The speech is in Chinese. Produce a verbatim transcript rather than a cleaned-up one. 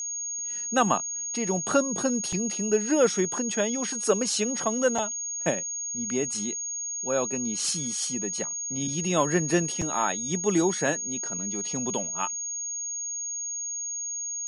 那么这种喷喷停停的热水喷泉又是怎么形成的呢？嘿，你别急，我要跟你细细的讲，你一定要认真听啊，一不留神你可能就听不懂了。